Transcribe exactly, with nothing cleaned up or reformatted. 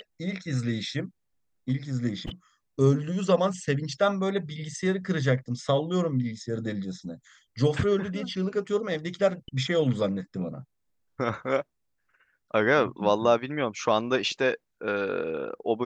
İlk izleyişim, ilk izleyişim. Öldüğü zaman sevinçten böyle bilgisayarı kıracaktım. Sallıyorum bilgisayarı delicesine. Joffrey öldü diye çığlık atıyorum. Evdekiler bir şey oldu zannetti bana. Aga vallahi bilmiyorum. Şu anda işte e, o